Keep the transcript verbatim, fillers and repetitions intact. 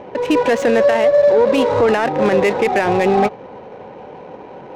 अच्छी प्रसन्नता है, वो भी कोणार्क मंदिर के प्रांगण में।